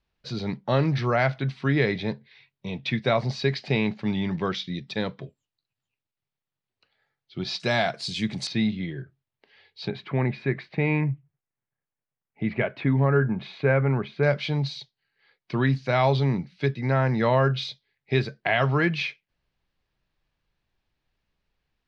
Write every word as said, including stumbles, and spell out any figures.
This is an undrafted free agent in two thousand sixteen from the University of Temple. So his stats, as you can see here, since twenty sixteen, he's got two hundred seven receptions, three thousand fifty-nine yards. His average